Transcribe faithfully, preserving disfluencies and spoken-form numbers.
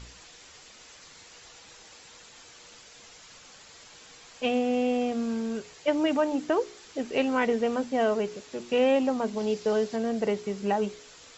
Em, es muy bonito, es- el mar es demasiado bello. Creo que lo más bonito de San Andrés es la vista.